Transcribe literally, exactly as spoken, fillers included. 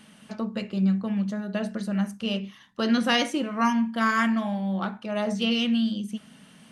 cuarto pequeño con muchas otras personas que, pues, no sabes si roncan o a qué horas lleguen y si